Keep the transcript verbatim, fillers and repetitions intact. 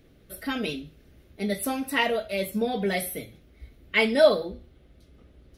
Coming, and the song title is More Blessing. I know